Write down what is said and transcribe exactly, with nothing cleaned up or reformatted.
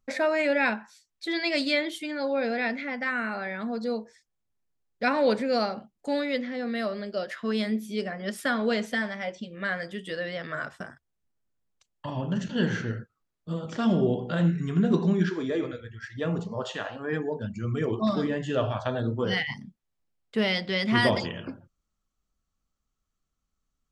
稍微有点儿，就是那个烟熏的味儿有点儿太大了，然后就，然后我这个公寓它又没有那个抽烟机，感觉散味散的还挺慢的，就觉得有点麻烦。哦，那确实是，呃，但我，哎，你们那个公寓是不是也有那个就是烟雾警报器啊？因为我感觉没有抽嗯，烟机的话，它那个会对对对，它会报警。